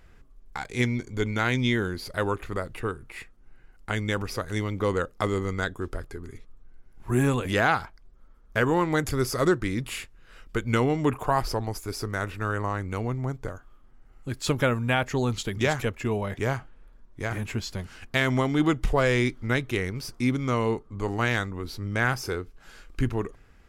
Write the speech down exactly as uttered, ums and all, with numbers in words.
in the nine years I worked for that church, I never saw anyone go there other than that group activity. Really? Yeah. Everyone went to this other beach, but no one would cross almost this imaginary line. No one went there. Like some kind of natural instinct yeah. just kept you away. Yeah. Yeah. Interesting. And when we would play night games, even though the land was massive, people would